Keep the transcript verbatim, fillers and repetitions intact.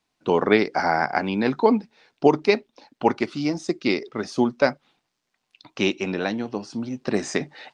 torre a, a Ninel Conde. ¿Por qué? Porque fíjense que resulta que en el año dos mil trece